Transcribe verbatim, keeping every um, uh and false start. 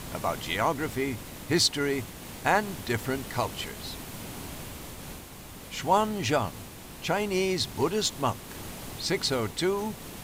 about geography, history, and different cultures. Xuanzang, Chinese Buddhist monk, six oh two